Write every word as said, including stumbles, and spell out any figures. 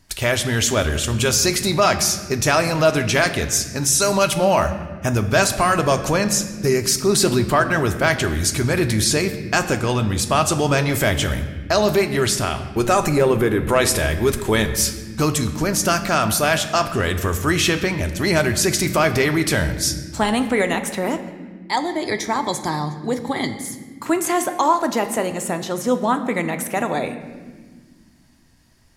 Cashmere sweaters from just sixty bucks, Italian leather jackets, and so much more. And the best part about Quince, they exclusively partner with factories committed to safe, ethical, and responsible manufacturing. Elevate your style without the elevated price tag with Quince. Go to quince.com slash upgrade for free shipping and three sixty-five day returns. Planning for your next trip? Elevate your travel style with Quince. Quince has all the jet-setting essentials you'll want for your next getaway.